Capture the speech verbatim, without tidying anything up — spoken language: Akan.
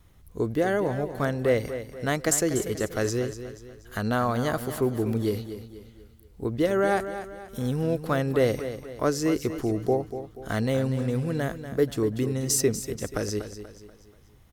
Obiara wɔ ho kwan dɛ nankasa yɛ agyapadze anaa ɔnyɛ afoforo bɔ mu yɛ. Obiara nyi ho kwan dɛ ɔdze epowbɔ anaa ehunahuna bɛgye obi ne nsam agyapadze.